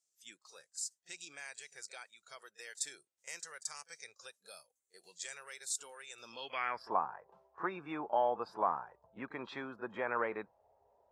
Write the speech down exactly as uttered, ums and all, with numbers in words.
few clicks. Piggy Magic has got you covered there too. Enter a topic and click go. It will generate a story in the mobile slide. Preview all the slides. You can choose the generated